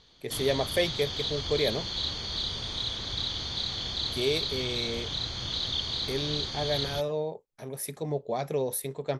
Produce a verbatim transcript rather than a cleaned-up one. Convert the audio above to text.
que se llama Faker, que es un coreano, que eh, él ha ganado algo así como cuatro o cinco campeonatos